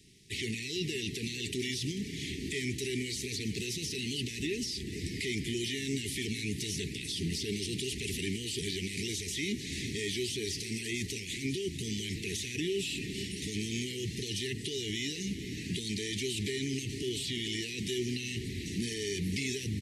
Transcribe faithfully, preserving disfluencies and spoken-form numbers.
regional del tema del turismo. Entre nuestras empresas tenemos varias que incluyen firmantes de paso. Nosotros preferimos llamarles así. Ellos están ahí trabajando como empresarios con un nuevo proyecto de vida donde ellos ven una posibilidad de una eh, vida